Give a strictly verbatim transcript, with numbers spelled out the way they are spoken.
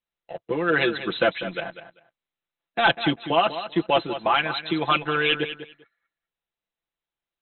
What are his receptions at? Yeah, two plus. Two plus is minus two hundred.